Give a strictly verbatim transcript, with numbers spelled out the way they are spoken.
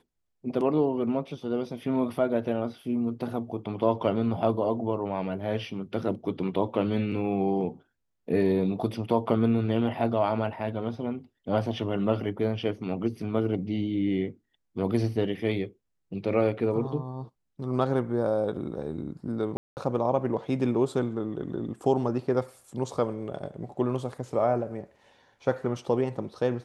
انت برضو غير ماتش ده مثلا في مفاجأة تانية، مثلا في منتخب كنت متوقع منه حاجة أكبر وما عملهاش، منتخب كنت متوقع منه اه ما كنتش متوقع منه إنه يعمل حاجة وعمل حاجة، مثلا يعني مثلا شبه المغرب كده. أنا شايف معجزة المغرب دي معجزة تاريخية. انت رأيك كده برضو؟ آه المغرب يا- ال- ال- المنتخب العربي الوحيد اللي وصل لل- لل- للفورمة دي كده في نسخة من من كل نسخ كأس العالم يعني. شكل مش طبيعي. انت متخيل